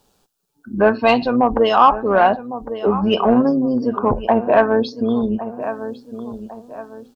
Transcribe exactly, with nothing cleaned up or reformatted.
The Phantom of the Opera is the only musical I've ever seen.